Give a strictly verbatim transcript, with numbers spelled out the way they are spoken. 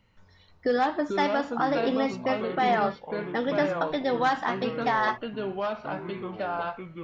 Gulag was famous on the English-speaking Creole languages spoken in West Africa.